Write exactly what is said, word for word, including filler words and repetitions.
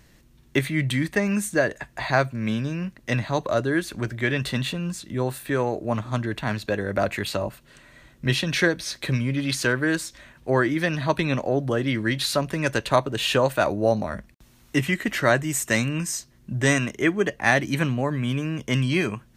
If you do things that have meaning and help others with good intentions, you'll feel one hundred times better about yourself. Mission trips, community service, or even helping an old lady reach something at the top of the shelf at Walmart. If you could try these things, then it would add even more meaning in you.